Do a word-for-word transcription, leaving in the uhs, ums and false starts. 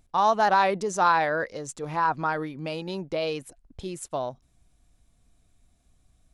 All that I desire is to have my remaining days peaceful.